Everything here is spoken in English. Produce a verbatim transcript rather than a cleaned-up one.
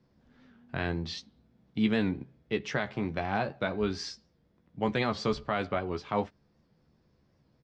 And even it tracking that, that was one thing I was so surprised by was how